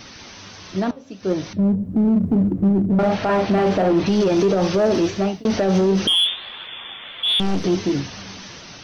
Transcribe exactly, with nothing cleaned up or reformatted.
Number sequence five nine seven D and date of birth is nineteen February eighteen.